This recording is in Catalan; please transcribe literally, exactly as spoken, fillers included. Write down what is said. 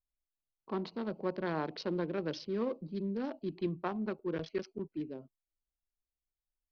Consta de quatre arcs en degradació, llinda i timpà amb decoració esculpida.